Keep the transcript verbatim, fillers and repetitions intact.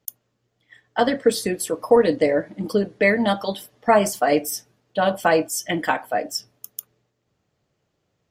Other pursuits recorded there include bare-knuckled prize fights, dogfights, and cockfights.